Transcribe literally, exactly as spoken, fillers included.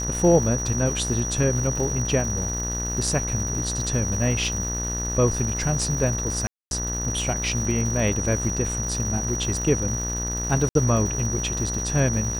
The former denotes the determinable in general, the second its determination, both in a transcendental sense, abstraction being made of every difference in that which is given, and of the mode in which it is determined,